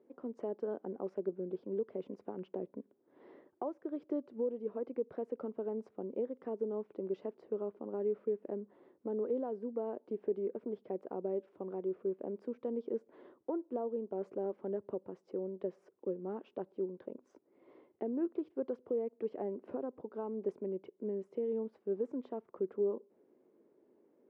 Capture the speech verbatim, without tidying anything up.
Konzerte an außergewöhnlichen Locations veranstalten. Ausgerichtet wurde die heutige Pressekonferenz von Erik Kasenow, dem Geschäftsführer von Radio Free F M, Manuela Suber, die für die Öffentlichkeitsarbeit von Radio Free F M zuständig ist, und Laurin Basler von der Pop-Passion des Ulmer Stadtjugendrings. Ermöglicht wird das Projekt durch ein Förderprogramm des Ministeriums für Wissenschaft, Kultur